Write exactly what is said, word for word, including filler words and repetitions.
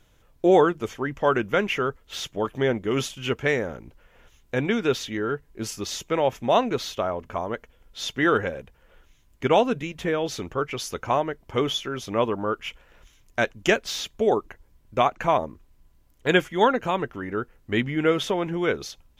Or the three-part adventure Sporkman Goes to Japan. And new this year is the spin-off manga-styled comic Spearhead. Get all the details and purchase the comic, posters, and other merch at get spork dot com. And if you aren't a comic reader, maybe you know someone who is.